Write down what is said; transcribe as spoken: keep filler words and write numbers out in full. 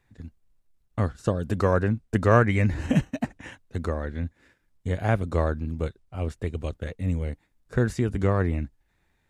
Or, sorry, The Garden. The Guardian. The Garden. Yeah, I have a garden, but I was thinking about that. Anyway, courtesy of The Guardian.